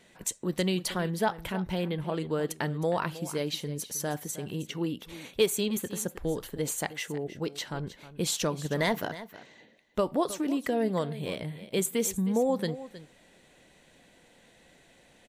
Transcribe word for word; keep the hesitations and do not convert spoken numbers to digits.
With the new Time's Up campaign in Hollywood and more accusations surfacing each week, it seems that the support for this sexual witch hunt is stronger than ever. But what's really going on here? Is this more than